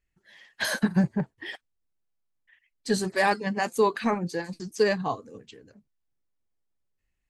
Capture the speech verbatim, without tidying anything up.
就是不要跟他做抗争是最好的，我觉得。